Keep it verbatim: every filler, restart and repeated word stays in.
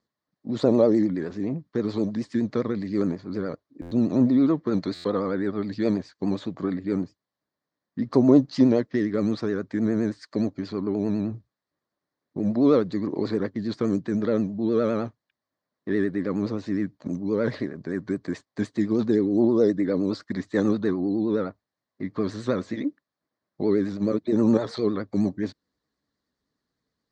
usan la Biblia, ¿sí? Pero son distintas religiones, o sea, es un, un libro, pero entonces para varias religiones, como subreligiones. Y como en China, que digamos allá tienen es como que solo un, un Buda, yo creo, o será que ellos también tendrán Buda, eh, digamos así, Buda, de, de- de tes- testigos de Buda, y digamos cristianos de Buda, y cosas así, o es más bien una sola, como que es,